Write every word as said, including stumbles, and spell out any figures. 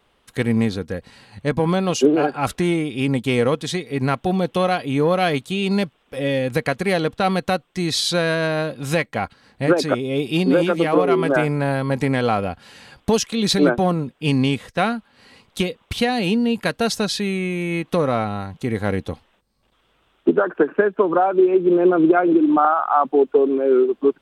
ευκρινίζεται. Επομένως, α, αυτή είναι και η ερώτηση. Να πούμε τώρα, η ώρα εκεί είναι ε, δεκατρία λεπτά μετά τις ε, δέκα. Έτσι. δέκα. Είναι η ίδια ώρα με, ναι. την, με την Ελλάδα. Πώς κύλησε ναι. λοιπόν η νύχτα και ποια είναι η κατάσταση τώρα, κύριε Χαρίτο? Κοιτάξτε, χθες το βράδυ έγινε ένα διάγγελμα από τον